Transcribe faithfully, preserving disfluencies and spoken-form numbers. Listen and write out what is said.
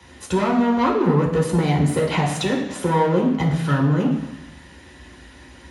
"Storm no longer with this man," said Hester, slowly and firmly.